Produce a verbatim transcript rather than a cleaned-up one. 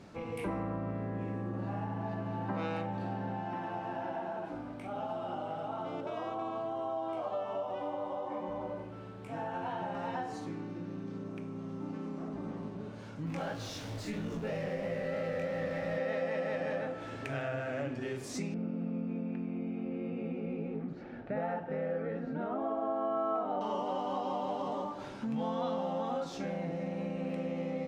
Much to bear, and it seems that there is no more strength.